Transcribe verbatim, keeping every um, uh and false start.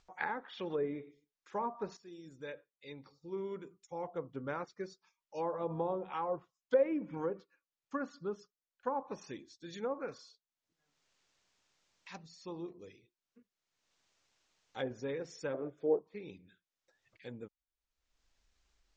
Actually, prophecies that include talk of Damascus are among our favorite Christmas prophecies. Did you know this? Absolutely. Isaiah seven fourteen. And the